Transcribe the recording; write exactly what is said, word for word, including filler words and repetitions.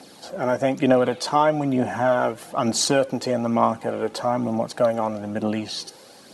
And I think, you know, at a time when you have uncertainty in the market, at a time when what's going on in the Middle East